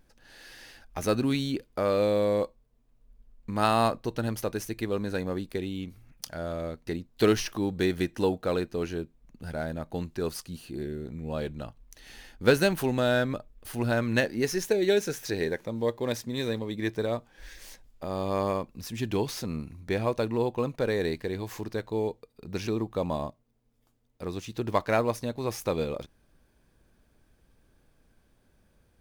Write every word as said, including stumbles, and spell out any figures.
A za druhý, uh, má Tottenham statistiky velmi zajímavý, který, uh, který trošku by vytloukali to, že hraje na kontiovských uh, nula jedna. West Ham Fulham, Fulham ne, jestli jste viděli sestřihy, tak tam bylo jako nesmírně zajímavý, kdy teda, uh, myslím, že Dawson běhal tak dlouho kolem Pereiry, který ho furt jako držel rukama, rozhodčí to dvakrát vlastně jako zastavil.